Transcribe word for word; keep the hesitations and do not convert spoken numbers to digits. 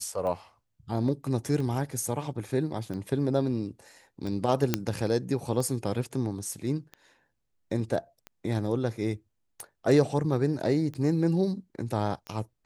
الصراحة. انا ممكن اطير معاك الصراحة بالفيلم، عشان الفيلم ده من من بعد الدخلات دي وخلاص انت عرفت الممثلين. انت يعني اقول لك ايه، اي حوار ما بين اي اتنين منهم انت هت